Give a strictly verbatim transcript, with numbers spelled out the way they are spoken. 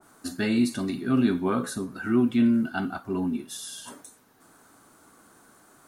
It is based on the earlier works of Herodian and Apollonius.